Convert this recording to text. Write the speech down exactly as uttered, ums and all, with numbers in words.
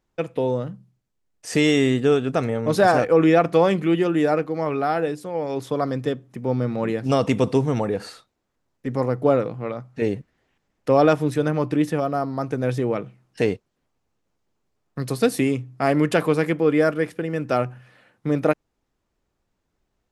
todo, ¿eh? Sí, yo, yo O también, o sea, sea, olvidar todo incluye olvidar cómo hablar, eso, o solamente tipo memorias, no, tipo tus memorias. tipo recuerdos, ¿verdad? Sí, Todas las funciones motrices van a mantenerse igual. sí. Entonces sí, hay muchas cosas que podría reexperimentar. Mientras